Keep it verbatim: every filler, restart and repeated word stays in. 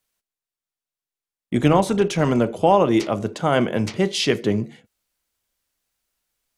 You can also determine the quality of the time and pitch shifting